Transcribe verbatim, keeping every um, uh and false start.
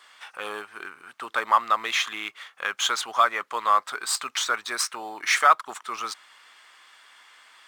Tutaj mam na myśli przesłuchanie ponad stu czterdziestu świadków, którzy